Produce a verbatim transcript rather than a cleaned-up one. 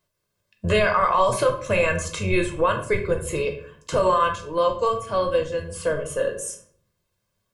There are also plans to use one frequency to launch local television services.